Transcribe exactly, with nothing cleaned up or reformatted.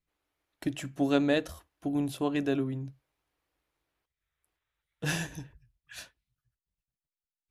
que tu pourrais mettre pour une soirée d'Halloween?